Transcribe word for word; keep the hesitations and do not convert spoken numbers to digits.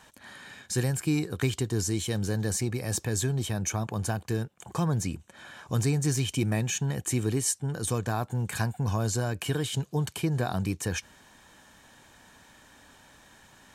Zelensky richtete sich im Sender C B S persönlich an Trump und sagte: Kommen Sie und sehen Sie sich die Menschen, Zivilisten, Soldaten, Krankenhäuser, Kirchen und Kinder an, die zerstört